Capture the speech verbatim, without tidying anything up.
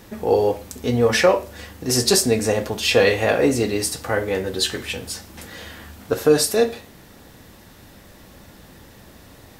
or in your shop. This is just an example to show you how easy it is to program the descriptions. The first step